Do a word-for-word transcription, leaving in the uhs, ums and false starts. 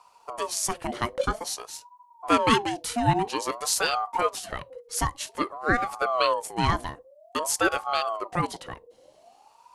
The second hypothesis. There may be two images of the same prototype, such that one of them means the other, instead of meaning the prototype.